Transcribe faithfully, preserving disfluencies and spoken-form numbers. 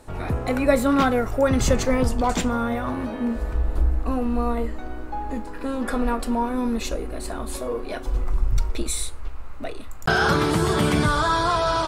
If you guys don't know how to record, and shut your heads, watch my um oh my thing coming out tomorrow. I'm gonna show you guys how. So yep, peace, bye.